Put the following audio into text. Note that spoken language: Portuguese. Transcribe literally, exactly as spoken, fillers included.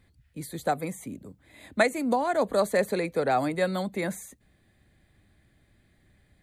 Isso está vencido. Mas, embora o processo eleitoral ainda não tenha